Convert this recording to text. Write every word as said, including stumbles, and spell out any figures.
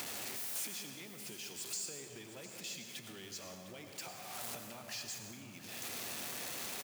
Fish and game officials say they like the sheep to graze on white top, a noxious weed.